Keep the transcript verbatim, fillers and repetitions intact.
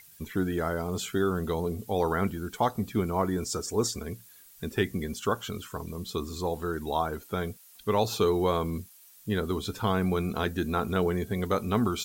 through the ionosphere and going all around you. They're talking to an audience that's listening and taking instructions from them. So this is all very live thing. But also, um, you know, there was a time when I did not know anything about numbers